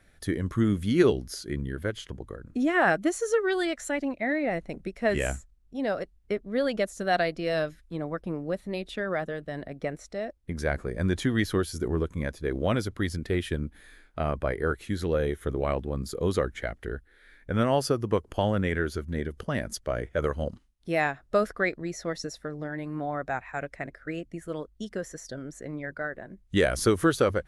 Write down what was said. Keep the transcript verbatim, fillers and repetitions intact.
to improve yields in your vegetable garden. Yeah, this is a really exciting area, I think, because, yeah. you know, it, it really gets to that idea of, you know, working with nature rather than against it. Exactly. And the two resources that we're looking at today, one is a presentation uh, by Eric Heuselet for the Wild Ones Ozark chapter, and then also the book Pollinators of Native Plants by Heather Holm. Yeah, both great resources for learning more about how to kind of create these little ecosystems in your garden. Yeah, so first off,